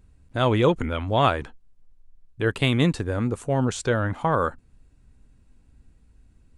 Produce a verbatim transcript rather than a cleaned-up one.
Now he opened them wide. There came into them the former staring horror.